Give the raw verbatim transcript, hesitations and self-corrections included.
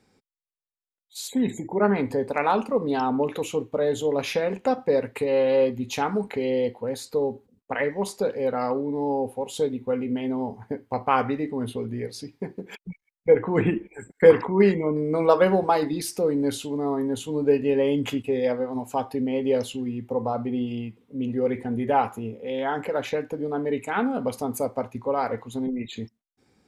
Sì, sicuramente. Tra l'altro mi ha molto sorpreso la scelta perché diciamo che questo Prevost era uno forse di quelli meno papabili, come suol dirsi. Per cui, per cui non, non l'avevo mai visto in nessuno, in nessuno degli elenchi che avevano fatto i media sui probabili migliori candidati. E anche la scelta di un americano è abbastanza particolare. Cosa ne dici?